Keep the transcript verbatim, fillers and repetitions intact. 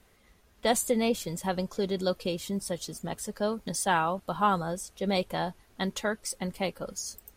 Destinations have included locations such as Mexico, Nassau, Bahamas, Jamaica, and Turks and Caicos.